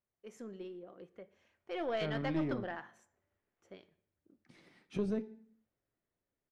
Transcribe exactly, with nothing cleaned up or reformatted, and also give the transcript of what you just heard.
es un lío, ¿viste? Pero bueno, te acostumbras. Sí. Yo sé